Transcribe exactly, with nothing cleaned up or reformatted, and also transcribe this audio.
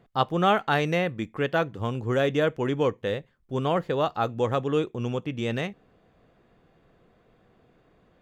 আপোনাৰ আইনে বিক্ৰেতাক ধন ঘূৰাই দিয়াৰ পৰিৱৰ্তে পুনৰ সেৱা আগবঢ়াবলৈ অনুমতি দিয়েনে?